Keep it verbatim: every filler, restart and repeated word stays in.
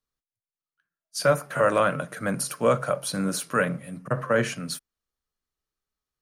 South Carolina commenced workups in the spring in preparations for